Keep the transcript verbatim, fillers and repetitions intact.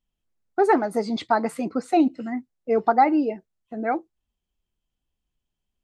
Pois é, mas a gente paga cem por cento, né? Eu pagaria, entendeu?